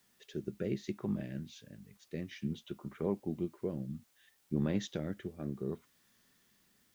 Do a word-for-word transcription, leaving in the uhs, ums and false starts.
To the basic commands and extensions to control Google Chrome, you may start to hunger